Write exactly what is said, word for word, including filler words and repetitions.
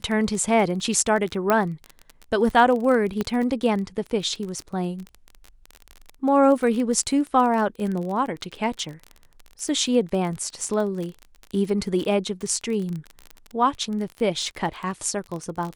turned his head and she started to run, but without a word he turned again to the fish he was playing. Moreover, he was too far out in the water to catch her, so she advanced slowly, even to the edge of the stream, watching the fish cut half circles about